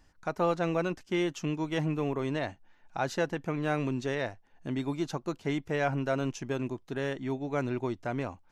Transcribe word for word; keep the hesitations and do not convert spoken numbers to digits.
카터 장관은 특히 중국의 행동으로 인해 아시아 태평양 문제에 미국이 적극 개입해야 한다는 주변국들의 요구가 늘고 있다며